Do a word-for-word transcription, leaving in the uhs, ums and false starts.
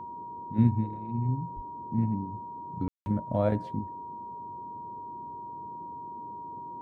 Uhum. Uhum. Ótimo.